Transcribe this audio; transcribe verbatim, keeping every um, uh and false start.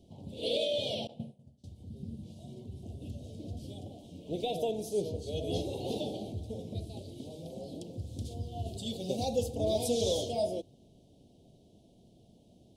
Мне кажется, он не слышит. Тихо, не надо спровоцировать.